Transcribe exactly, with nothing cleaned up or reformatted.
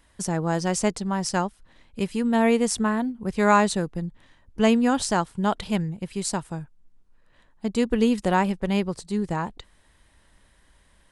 As I was, I said to myself, if you marry this man, with your eyes open, blame yourself, not him, if you suffer. I do believe that I have been able to do that.